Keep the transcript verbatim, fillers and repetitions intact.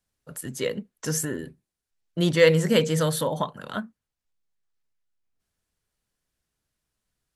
之间，就是你觉得你是可以接受说谎的吗？